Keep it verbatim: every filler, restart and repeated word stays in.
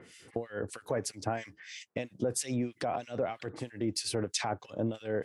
for, for quite some time. And let's say you got another opportunity to sort of tackle another